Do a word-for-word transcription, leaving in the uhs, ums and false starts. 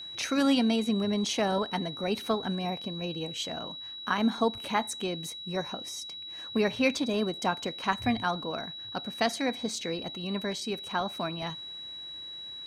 Truly Amazing Women Show and the Grateful American Radio Show. I'm Hope Katz-Gibbs, your host. We are here today with Doctor Catherine Algor, a professor of history at the University of California.